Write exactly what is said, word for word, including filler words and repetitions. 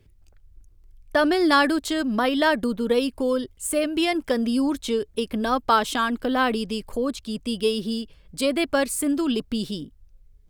तमिलनाडु च मायिलादुथुरई कोल सेम्बियन कंदियूर च इक नवपाषाण कल्हाड़ी दी खोज कीती गेई ही जेह्‌दे पर सिंधु लिपि ही।